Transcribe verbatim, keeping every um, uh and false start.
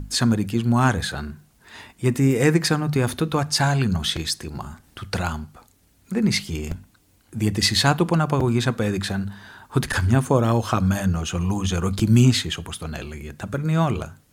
της Αμερικής μου άρεσαν, γιατί έδειξαν ότι αυτό το ατσάλινο σύστημα του Τραμπ δεν ισχύει. Διαιτησίες άτομων απαγωγής απέδειξαν ότι καμιά φορά ο χαμένος, ο loser, ο κοιμήσεις όπως τον έλεγε, τα παίρνει όλα.